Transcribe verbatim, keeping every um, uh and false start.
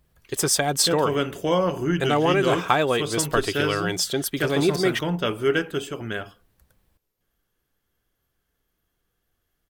It's a sad story, and I wanted to highlight this particular instance because I need to make sure... à Velette-sur-Mer.